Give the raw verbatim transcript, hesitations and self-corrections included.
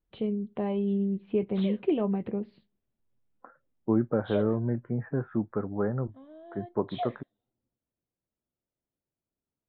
ochenta y siete mil kilómetros. Uy, para ser dos mil quince es súper bueno. Que Ah, poquito que